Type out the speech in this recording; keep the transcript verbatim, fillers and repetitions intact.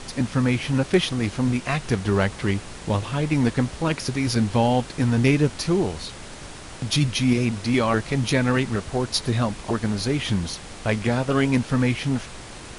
information efficiently from the Active Directory, while hiding the complexities involved in the native tools. G G A D R can generate reports to help organizations by gathering information